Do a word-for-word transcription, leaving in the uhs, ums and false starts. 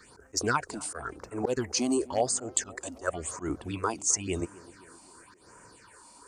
is not confirmed, and whether Ginny also took a devil fruit we might see in the